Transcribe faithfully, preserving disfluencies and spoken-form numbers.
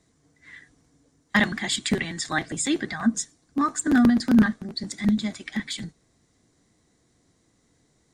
Adam Khachaturian's lively saber dance marks the moments when Makhloud's energetic action.